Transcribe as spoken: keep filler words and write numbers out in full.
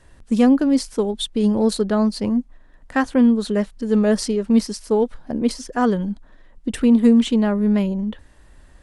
The younger Miss Thorpes being also dancing, Catherine was left to the mercy of Missus Thorpe and Missus Allen, between whom she now remained.